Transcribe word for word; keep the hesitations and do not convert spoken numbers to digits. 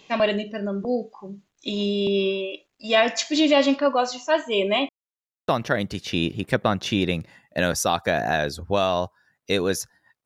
tá morando em Pernambuco e, e é o tipo de viagem que eu gosto de fazer, né? On trying to cheat. He kept on cheating in Osaka as well. It was